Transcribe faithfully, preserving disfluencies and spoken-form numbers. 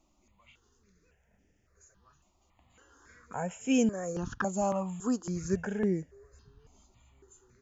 афина я сказала выйди из игры